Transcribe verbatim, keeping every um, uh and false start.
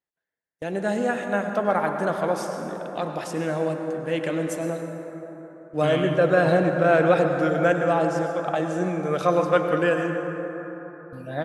يعني ده هي إحنا يعتبر عدّينا خلاص أربع سنين أهوّة، باقي كمان سَنة إمم. وهنبدأ بقى هانت بقى الواحد مَل بقى عايز يخ عايزين نخلّص بقى الكلية دي.